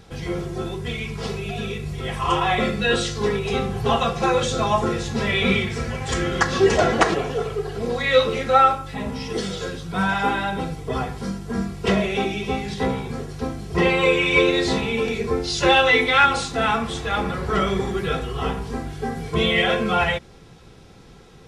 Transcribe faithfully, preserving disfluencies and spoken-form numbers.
Julie gleamed behind the screen of a post office maid or two. We'll give out pensions as man and wife. Daisy, Daisy, selling our stamps down the road of life. Me and my